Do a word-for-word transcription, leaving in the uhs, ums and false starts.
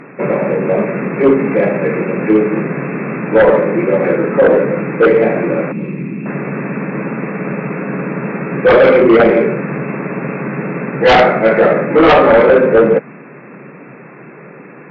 Guilty gas stations and guilty lawyers, we don't have the code, they can't do that. So that should be anything. Yeah, that's right. We're not going to